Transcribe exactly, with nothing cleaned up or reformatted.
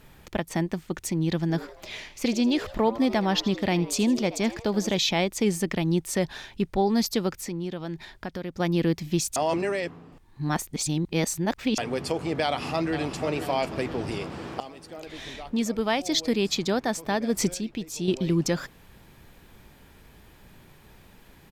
процентов вакцинированных. Среди них пробный домашний карантин для тех, кто возвращается из-за границы и полностью вакцинирован, который планирует ввести. Не забывайте, что речь идет о ста двадцати пяти людях.